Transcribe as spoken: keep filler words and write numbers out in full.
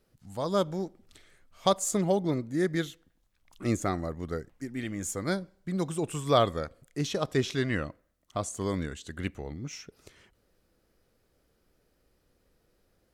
Valla bu Hudson Hoagland diye bir insan var, bu da bir bilim insanı. bin dokuz yüz otuzlarda eşi ateşleniyor, hastalanıyor, işte grip olmuş.